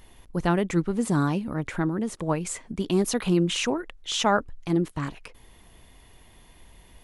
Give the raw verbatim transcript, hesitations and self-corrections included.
Without a droop of his eye or a tremor in his voice, the answer came short, sharp, and emphatic.